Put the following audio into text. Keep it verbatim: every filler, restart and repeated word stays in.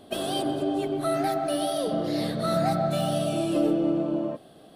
You're all I need, all I need.